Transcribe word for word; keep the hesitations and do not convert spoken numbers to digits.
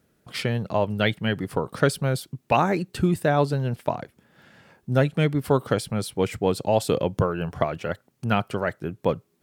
of Nightmare Before Christmas by two thousand five. Nightmare Before Christmas, which was also a Burton project, not directed but